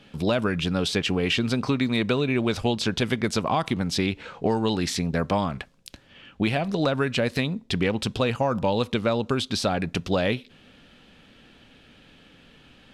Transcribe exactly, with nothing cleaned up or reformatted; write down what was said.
leverage in those situations, including the ability to withhold certificates of occupancy or releasing their bond. We have the leverage, I think, to be able to play hardball if developers decided to play